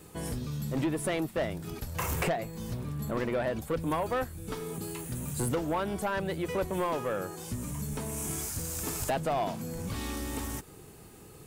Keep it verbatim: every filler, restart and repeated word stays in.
and do the same thing. Okay, then we're going to go ahead and flip them over. This is the one time that you flip them over. That's all.